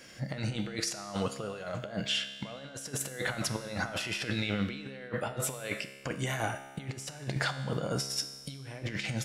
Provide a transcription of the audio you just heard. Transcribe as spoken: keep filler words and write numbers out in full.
and he breaks down with Lily on a bench. Marlena sits there contemplating how she shouldn't even be there, but it's like, but yeah, you decided to come with us. You had your chance